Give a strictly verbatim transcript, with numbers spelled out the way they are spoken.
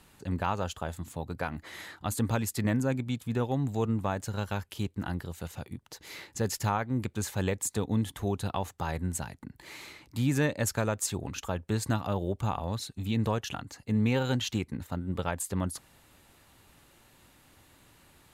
im Gazastreifen vorgegangen. Aus dem Palästinensergebiet wiederum wurden weitere Raketenangriffe verübt. Seit Tagen gibt es Verletzte und Tote auf beiden Seiten. Diese Eskalation strahlt bis nach Europa aus, wie in Deutschland. In mehreren Städten fanden bereits Demonstrationen